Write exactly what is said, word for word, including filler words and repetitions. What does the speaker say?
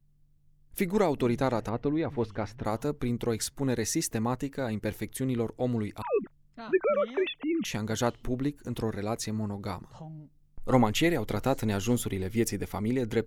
Figura autoritară a tatălui a fost castrată printr-o expunere sistematică a imperfecțiunilor omului și angajat public într-o relație monogamă. Romancierii au tratat neajunsurile vieții de familie drept